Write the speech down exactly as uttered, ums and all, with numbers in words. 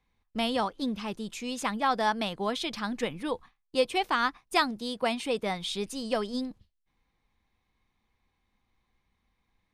没有印太地区想要的美国市场准入，也缺乏降低关税等实际诱因。